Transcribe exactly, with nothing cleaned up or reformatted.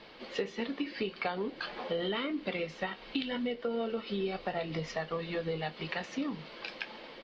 Se certifican la empresa y la metodología para el desarrollo de la aplicación.